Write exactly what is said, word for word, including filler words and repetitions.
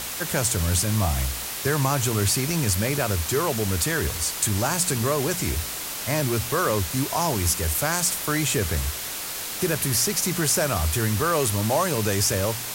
their customers in mind. Their modular seating is made out of durable materials to last and grow with you. And with Burrow, you always get fast, free shipping. Get up to sixty percent off during Burrow's Memorial Day sale